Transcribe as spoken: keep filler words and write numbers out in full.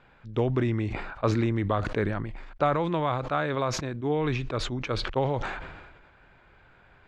dobrými a zlými baktériami. Tá rovnováha, tá je vlastne dôležitá súčasť toho,